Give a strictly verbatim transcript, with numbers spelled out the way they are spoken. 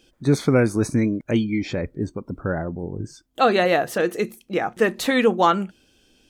Just for those listening, a U shape is what the parabol is. Oh, yeah, yeah. So it's, it's yeah, the two to one